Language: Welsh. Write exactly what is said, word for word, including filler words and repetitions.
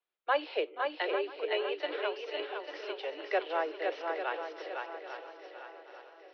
Mae hyn yn ei gwneud yn haws i ocsigen gyrraedd ysgaffaith.